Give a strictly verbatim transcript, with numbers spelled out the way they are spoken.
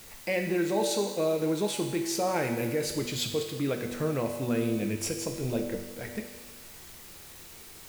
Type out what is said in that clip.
And there's also, uh, there was also a big sign, I guess, which is supposed to be like a turn-off lane, and it said something like, a, I think,